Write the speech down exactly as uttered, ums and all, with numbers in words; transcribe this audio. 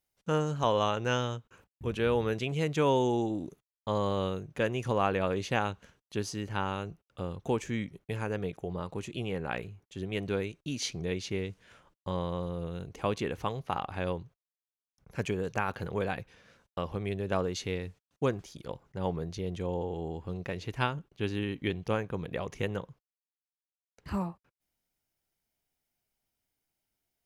嗯，好啦，那我觉得我们今天就呃跟尼 i 拉聊一下，就是他呃过去，因为他在美国嘛，过去一年来就是面对疫情的一些呃调解的方法，还有他觉得大家可能未来呃会面对到的一些问题哦。那我们今天就很感谢他，就是远端跟我们聊天哦。好。